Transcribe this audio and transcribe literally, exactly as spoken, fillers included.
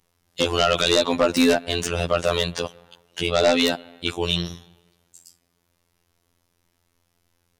Es una localidad compartida entre los departamentos Rivadavia y Junín.